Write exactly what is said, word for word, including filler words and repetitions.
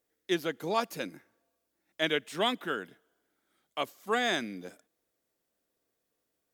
is a glutton and a drunkard, a friend